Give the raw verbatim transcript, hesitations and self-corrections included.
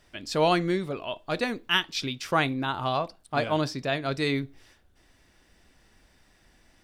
So I move a lot. I don't actually train that hard. I yeah. honestly don't. I do